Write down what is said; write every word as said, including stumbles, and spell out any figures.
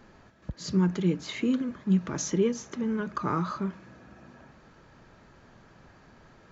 Смотреть фильм непосредственно каха.